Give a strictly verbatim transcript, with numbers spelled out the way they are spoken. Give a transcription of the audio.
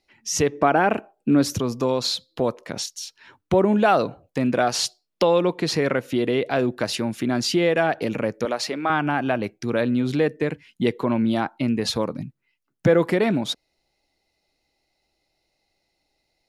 separar nuestros dos podcasts. Por un lado, tendrás todo lo que se refiere a educación financiera, el reto de la semana, la lectura del newsletter y economía en desorden. Pero queremos